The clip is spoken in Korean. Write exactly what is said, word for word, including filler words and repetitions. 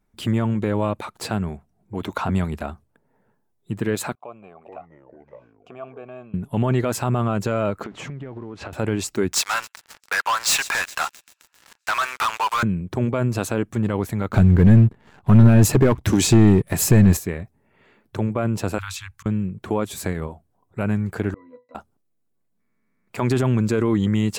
김영배와 박찬우 모두 가명이다. 이들의 사건 내용이다. 김영배는 어머니가 사망하자 그 충격으로 자살을 시도했지만 매번 실패했다. 남은 방법은 동반 자살뿐이라고 생각한 그는 어느 날 새벽 두 시 에스엔에스에 동반 자살하실 분 도와주세요 라는 글을 올렸다. 경제적 문제로 이미